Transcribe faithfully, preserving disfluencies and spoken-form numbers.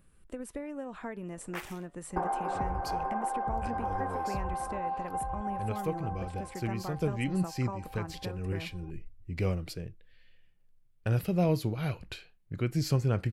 There was very little heartiness in the tone of this invitation, and Mister Balderby perfectly understood that it was only a and I was talking about that. So we sometimes we even see the effects generationally. You get what I'm saying? And I thought that was wild, because this is something that people